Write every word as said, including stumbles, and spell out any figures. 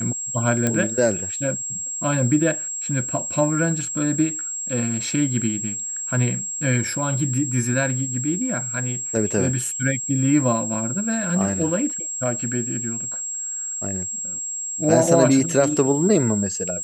O mahallede. güzeldi. İşte aynen, bir de şimdi Pa- Power Rangers böyle bir e, şey gibiydi. Hani e, şu anki di- diziler gi- gibiydi ya. Hani Tabii böyle tabii. bir sürekliliği va- vardı ve hani Aynen. olayı ta- takip ed- ediyorduk. Aynen. O, Ben o sana bir açıdan itirafta iyi. bulunayım mı mesela?